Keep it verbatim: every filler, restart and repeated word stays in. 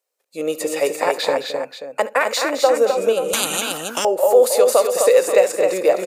You need to you take, need to action. take action. And action, and action doesn't, doesn't mean, mean, oh, force yourself to sit at the desk and do the application.